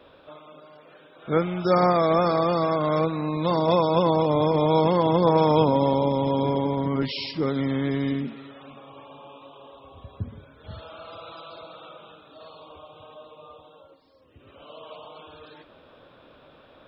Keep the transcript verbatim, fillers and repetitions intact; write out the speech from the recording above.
عند الله شيء